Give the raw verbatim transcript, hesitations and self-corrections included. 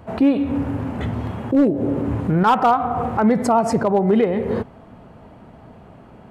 कि ऊ नाता अमित शाह से कबो मिले